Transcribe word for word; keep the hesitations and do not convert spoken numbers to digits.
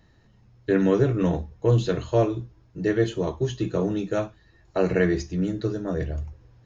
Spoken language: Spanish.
El moderno Concert Hall debe su acústica única al revestimiento de madera.